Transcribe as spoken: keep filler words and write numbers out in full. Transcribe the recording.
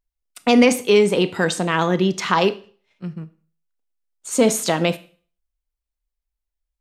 and this is a personality type mm-hmm. system. If